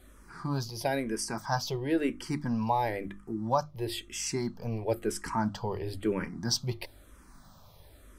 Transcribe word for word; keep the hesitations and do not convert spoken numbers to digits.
who is designing this stuff has to really keep in mind what this shape and what this contour is doing. This becomes